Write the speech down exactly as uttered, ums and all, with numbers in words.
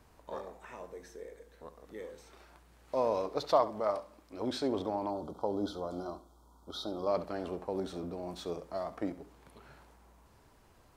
on how they said it. Yes. Uh, let's talk about, you know, we see what's going on with the police right now. We've seen a lot of things what police are doing to our people.